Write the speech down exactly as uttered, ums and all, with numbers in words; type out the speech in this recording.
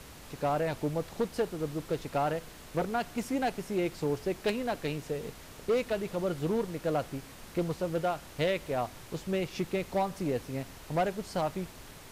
शिकार है, हुकूमत खुद से तजब्जुब का शिकार है, वरना किसी ना किसी एक सोर्स से कहीं ना कहीं से एक आधी खबर ज़रूर निकल आती कि मुसव्वदा है क्या, उसमें शिकें कौन सी ऐसी हैं। हमारे कुछ सहाफ़ी